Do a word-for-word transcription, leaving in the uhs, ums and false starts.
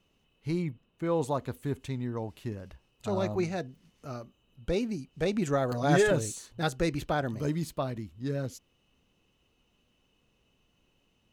he feels like a fifteen-year-old kid. So, um, like we had uh, Baby Baby Driver last yes. week. Now it's Baby Spider-Man. Baby Spidey, yes.